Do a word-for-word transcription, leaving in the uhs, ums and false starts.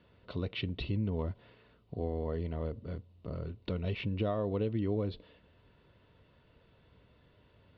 collection tin or, or you know, a, a, a donation jar or whatever. You always